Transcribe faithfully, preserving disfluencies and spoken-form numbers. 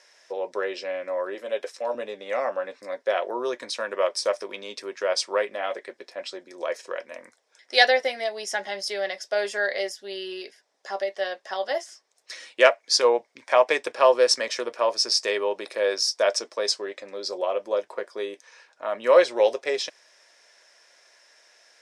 abrasion or even a deformity in the arm or anything like that. We're really concerned about stuff that we need to address right now that could potentially be life-threatening. The other thing that we sometimes do in exposure is we palpate the pelvis. Yep, so palpate the pelvis, make sure the pelvis is stable, because that's a place where you can lose a lot of blood quickly. Um, you always roll the patient.